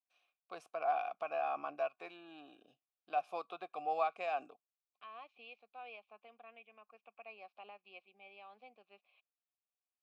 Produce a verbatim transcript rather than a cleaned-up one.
Pues para para mandarte el las fotos de cómo va quedando. Ah, sí, eso todavía está temprano y yo me acuesto por ahí hasta las diez y media, once, entonces